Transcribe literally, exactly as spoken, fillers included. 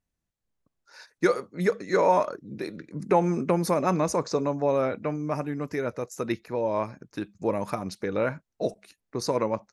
Ja, ja, ja de, de sa en annan sak som de var, de hade ju noterat att Sadik var typ våran stjärnspelare, och då sa de att